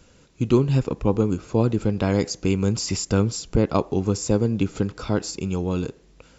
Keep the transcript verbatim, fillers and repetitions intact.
you don't have A problem with four different direct payment systems spread out over Seven different cards in your wallet